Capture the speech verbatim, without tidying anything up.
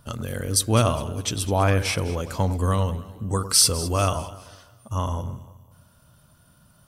on there as well, which is why a show like Homegrown works so well. Um,